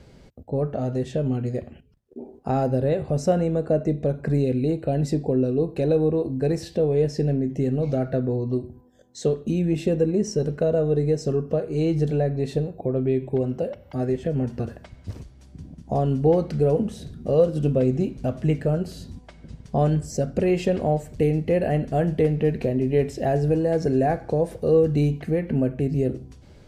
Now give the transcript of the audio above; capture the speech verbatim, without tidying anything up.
Court ಆದೇಶ ಮಾಡಿದೆ. ಆದರೆ ಹೊಸ ನೇಮಕಾತಿ ಪ್ರಕ್ರಿಯೆಯಲ್ಲಿ ಕಾಣಿಸಿಕೊಳ್ಳಲು ಕೆಲವರು ಗರಿಷ್ಠ ವಯಸ್ಸಿನ ಮಿತಿಯನ್ನು ದಾಟಬಹುದು. ಸೊ ಈ ವಿಷಯದಲ್ಲಿ ಸರ್ಕಾರ ಅವರಿಗೆ ಸ್ವಲ್ಪ ಏಜ್ ರಿಲ್ಯಾಕ್ಸೇಷನ್ ಕೊಡಬೇಕು ಅಂತ ಆದೇಶ ಮಾಡ್ತಾರೆ. On both grounds ಅರ್ಜ್ಡ್ by the ಅಪ್ಲಿಕಂಟ್ಸ್ on separation of ಟೆಂಟೆಡ್ and ಅನ್ಟೆಂಟೆಡ್ candidates as well as lack of adequate material.